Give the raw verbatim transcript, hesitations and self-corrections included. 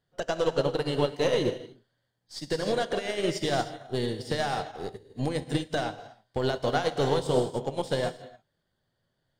atacando a los que no creen igual que ellos. Si tenemos una creencia, eh, sea eh, muy estricta por la Torá y todo eso, o, o como sea,